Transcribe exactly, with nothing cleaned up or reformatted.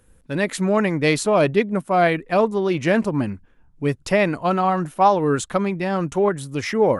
The next morning they saw a dignified elderly gentleman with ten unarmed followers coming down towards the shore.